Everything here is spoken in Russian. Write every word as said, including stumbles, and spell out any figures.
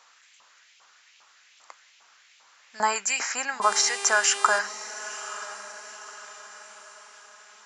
найди фильм во все тяжкое